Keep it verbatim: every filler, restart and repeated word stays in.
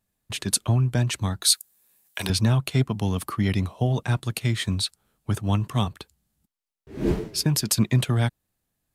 its own benchmarks and is now capable of creating whole applications with one prompt. Since it's an interactive